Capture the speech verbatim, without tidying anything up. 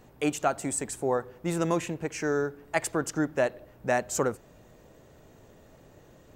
H two sixty-four. These are the motion picture experts group that, that sort of